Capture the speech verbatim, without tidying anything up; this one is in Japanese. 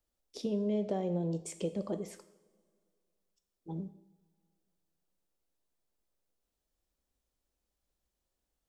金目鯛の煮付けとかですか？うん。